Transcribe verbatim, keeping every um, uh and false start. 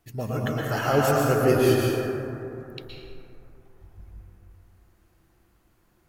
He's monarch of the House of the Fish.